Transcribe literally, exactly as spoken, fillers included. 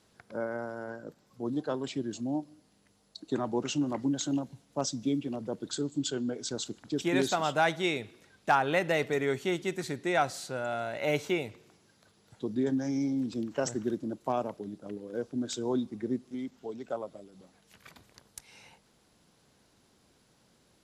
ε, πολύ καλό χειρισμό και να μπορέσουν να μπουν σε ένα passing game και να ανταπεξέλθουν σε, σε ασφυκτικές Κύριε πιέσεις. Σταματάκη, ταλέντα η περιοχή εκεί της Ιττίας ε, έχει? Το ντι εν έι γενικά στην Κρήτη είναι πάρα πολύ καλό. Έχουμε σε όλη την Κρήτη πολύ καλά ταλέντα.